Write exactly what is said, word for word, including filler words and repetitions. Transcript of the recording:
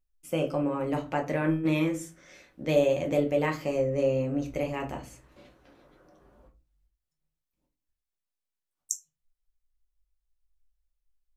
sé, como los patrones de, del pelaje de mis tres gatas.